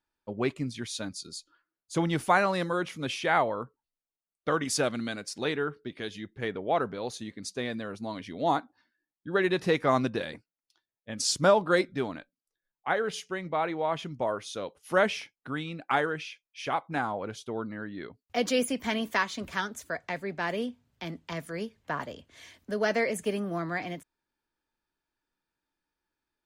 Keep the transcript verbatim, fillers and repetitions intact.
awakens your senses. So when you finally emerge from the shower thirty-seven minutes later, because you pay the water bill so you can stay in there as long as you want, you're ready to take on the day and smell great doing it. Irish Spring Body Wash and Bar Soap. Fresh, green, Irish. Shop now at a store near you. At JCPenney, fashion counts for everybody and everybody. The weather is getting warmer and it's